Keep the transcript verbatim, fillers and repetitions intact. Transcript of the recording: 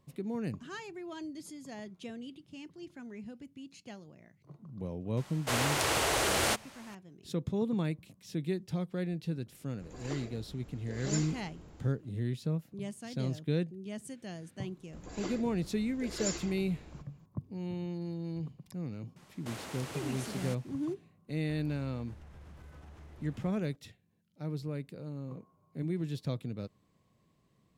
Good morning. Hi, everyone. This is uh, Jonita Campley from Rehoboth Beach, Delaware. Well, welcome. Thank you for having me. So pull the mic. So get talk right into the front of it. There you go, so we can hear every. Okay. Per, you hear yourself? Yes, I Sounds do. Sounds good? Yes, it does. Thank you. Well, good morning. So you reached out to me, um, I don't know, a few weeks ago, a couple weeks ago. ago. Mm-hmm. And um, your product, I was like, uh, and we were just talking about